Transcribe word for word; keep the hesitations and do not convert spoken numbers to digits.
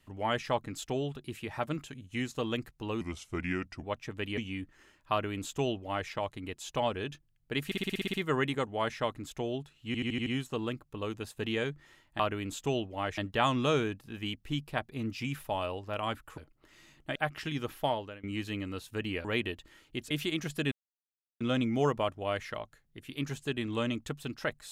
Wireshark installed. If you haven't, use the link below this video to watch a video you how to install Wireshark and get started. But if you've already got Wireshark installed, you use the link below this video how to install Wireshark and download the P cap N G file that I've created. Now, actually, the file that I'm using in this video, rated. It's if you're interested in learning more about Wireshark, if you're interested in learning tips and tricks